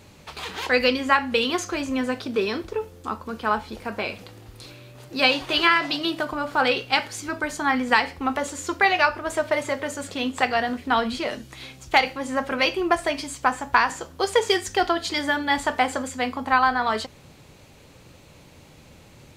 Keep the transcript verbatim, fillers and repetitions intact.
organizar bem as coisinhas aqui dentro. Ó como que ela fica aberta. E aí tem a abinha, então como eu falei, é possível personalizar e fica uma peça super legal pra você oferecer para seus clientes agora no final de ano. Espero que vocês aproveitem bastante esse passo a passo. Os tecidos que eu tô utilizando nessa peça você vai encontrar lá na loja